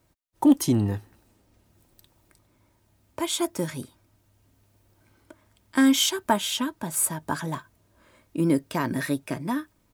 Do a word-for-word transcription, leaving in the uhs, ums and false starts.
Comptine. Pachaterie. Un chat pacha passa par là. Une canne ricana